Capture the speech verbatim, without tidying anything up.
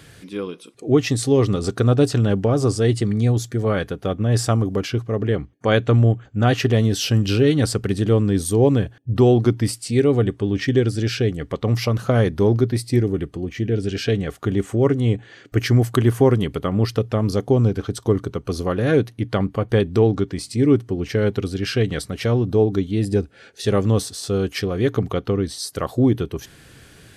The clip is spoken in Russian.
делается? Очень сложно. Законодательная база за этим не успевает. Это одна из самых больших проблем. Поэтому начали они с Шэньчжэня, с определенной зоны, долго тестировали, получили разрешение. Потом в Шанхае долго тестировали, получили разрешение. В Калифорнии. Почему в Калифорнии? Потому что там законы это хоть сколько-то позволяют, и там опять долго тестируют, получают разрешение. Сначала долго ездят все равно с, с человеком, который страхует эту